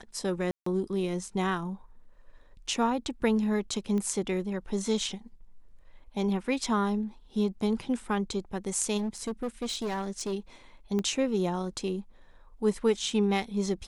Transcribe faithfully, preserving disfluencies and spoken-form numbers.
so resolutely as now, tried to bring her to consider their position, and every time he had been confronted by the same superficiality and triviality with which she met his appeal.